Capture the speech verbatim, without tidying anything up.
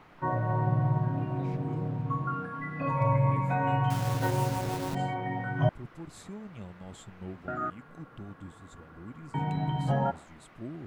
Proporcione ao nosso novo amigo todos os valores de que possamos dispor.